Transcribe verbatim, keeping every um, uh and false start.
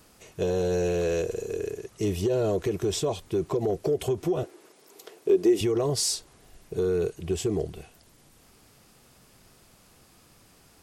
euh, et vient en quelque sorte comme en contrepoint euh, des violences euh, de ce monde.